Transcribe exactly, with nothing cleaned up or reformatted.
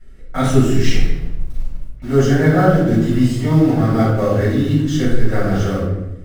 À ce sujet, le général de division Mohammad Bagheri, chef d'état-major